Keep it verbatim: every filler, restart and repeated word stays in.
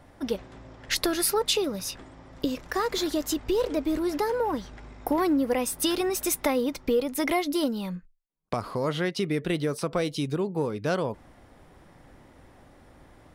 Что же случилось? И как же я теперь доберусь домой? Конни в растерянности стоит перед заграждением. Похоже, тебе придется пойти другой дорогой.